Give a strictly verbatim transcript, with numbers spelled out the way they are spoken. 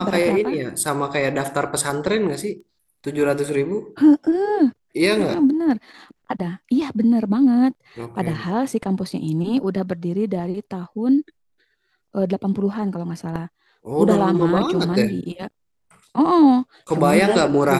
kayak ini Berapaan? ya, sama kayak daftar pesantren nggak sih? Tujuh ratus ribu? Heeh, Iya heeh, nggak? bener. Ada, iya bener banget. Oke. Padahal si kampusnya ini udah berdiri dari tahun eh, delapan puluhan kalau nggak salah. Oh, Udah udah lama lama, banget cuman ya. dia, oh, cuman Kebayang dia nggak murah